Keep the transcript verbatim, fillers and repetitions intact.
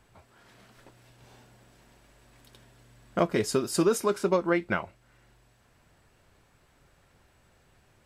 Okay, so, so this looks about right now.